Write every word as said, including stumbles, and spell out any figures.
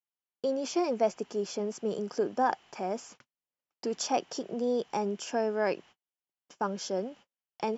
Initial investigations may include blood tests to check kidney and thyroid function and